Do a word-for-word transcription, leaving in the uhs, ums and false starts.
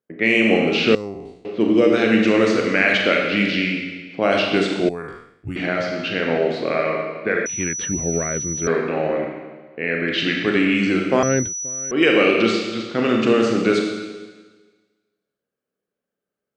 the game, on the show. So we'd love to have you join us at mash dot g g slash discord. We have some channels uh, dedicated to Horizon Zero Dawn, and they should be pretty easy to find. But yeah, but just, just come in and join us in the Discord.